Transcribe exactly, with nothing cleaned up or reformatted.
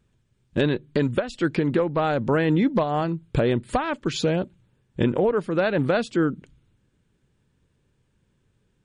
An investor can go buy a brand new bond, paying five percent. In order for that investor